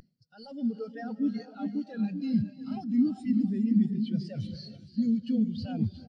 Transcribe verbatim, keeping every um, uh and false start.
Alafu mtoto akuje akuje na dini. How do you feel even with yourself? Ni uchungu sana.